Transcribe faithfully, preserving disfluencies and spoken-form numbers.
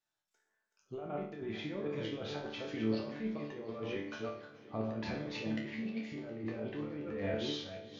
L'àmbit d'edició és l'assaig filosòfic i teològic, el pensament científic i la literatura d'idees.